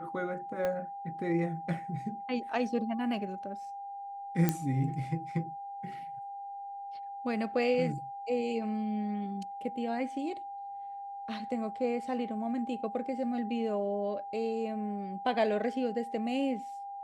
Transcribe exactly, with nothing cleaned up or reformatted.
el juego esta, este día. Ahí, ahí surgen anécdotas. Sí. Bueno, pues, eh, mm, ¿qué te iba a decir? Ay, tengo que salir un momentico porque se me olvidó em, pagar los recibos de este mes.